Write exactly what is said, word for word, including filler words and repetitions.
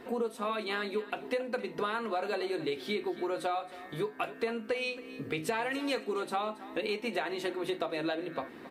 कुरो छ यहाँ यो अत्यन्त विद्वान वर्गले यो लेखिएको कुरो छ, यो अत्यन्तै विचारणीय कुरो छ र यति जानिसकेपछि तपाईहरुलाई पनि